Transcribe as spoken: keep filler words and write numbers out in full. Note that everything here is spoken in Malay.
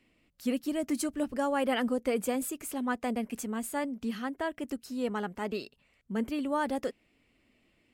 Kira-kira tujuh puluh pegawai dan anggota Agensi Keselamatan dan Kecemasan dihantar ke Turkiye malam tadi. Menteri Luar Datuk